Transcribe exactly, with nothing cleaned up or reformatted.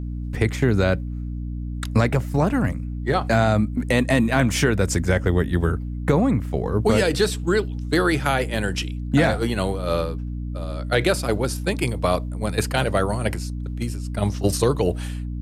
picture that like a fluttering. Yeah. Um, and, and I'm sure that's exactly what you were going for. But... Well, yeah, just real, very high energy. Yeah. Uh, you know, uh, uh, I guess I was thinking about when it's kind of ironic. It's, the pieces come full circle.